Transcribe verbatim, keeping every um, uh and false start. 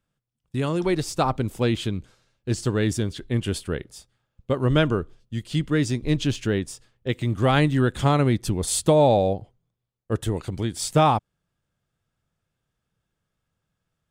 The only way to stop inflation is to raise in- interest rates. But remember, you keep raising interest rates, it can grind your economy to a stall or to a complete stop.